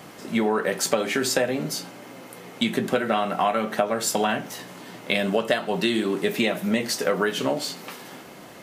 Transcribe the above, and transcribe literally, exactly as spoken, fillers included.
your exposure settings. You could put it on auto color select, and what that will do, if you have mixed originals,